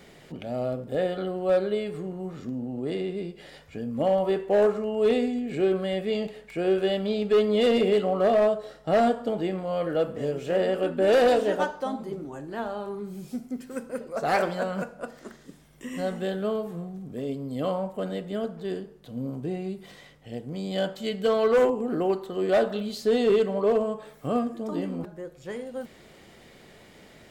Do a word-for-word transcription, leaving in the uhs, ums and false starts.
La belle, où allez-vous jouer? Je m'en vais pas jouer, je, je vais m'y baigner, long là. Attendez-moi la bergère, bergère, attendez-moi là. Ça revient. La belle, en vous baignant, prenez bien de tomber. Elle mit un pied dans l'eau, l'autre a glissé, long là. Attendez-moi la bergère.